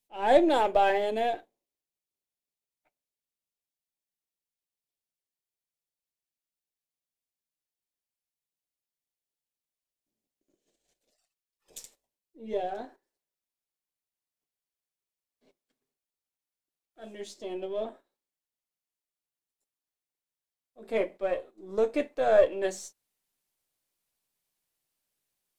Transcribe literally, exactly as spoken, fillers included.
I'm not buying it. Yeah. Understandable. Okay, but look at the